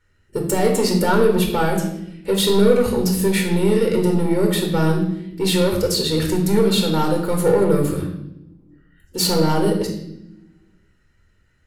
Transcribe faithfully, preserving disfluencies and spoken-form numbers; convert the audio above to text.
De tijd die ze daarmee bespaart, heeft ze nodig om te functioneren in de New Yorkse baan die zorgt dat ze zich die dure salade kan veroorloven. De salade is